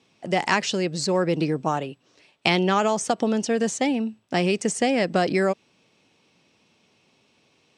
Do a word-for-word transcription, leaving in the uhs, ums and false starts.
that actually absorb into your body. And not all supplements are the same. I hate to say it, but you're